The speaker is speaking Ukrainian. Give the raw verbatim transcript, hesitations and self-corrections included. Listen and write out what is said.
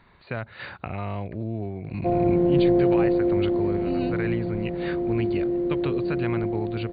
у інших девайсах, там вже коли зарелізані вони є. Тобто це для мене було дуже